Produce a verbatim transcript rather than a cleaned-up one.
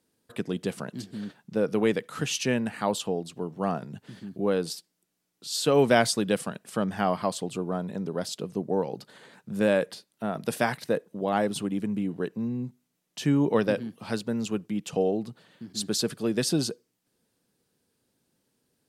markedly different. Mm-hmm. The the way that Christian households were run mm-hmm. was so vastly different from how households are run in the rest of the world that uh, the fact that wives would even be written to, or that mm-hmm. husbands would be told mm-hmm. specifically, this is